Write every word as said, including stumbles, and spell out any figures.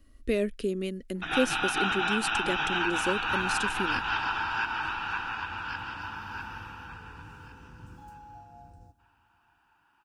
pair came in and Chris was introduced to Captain Blizzard and Mister Feeney.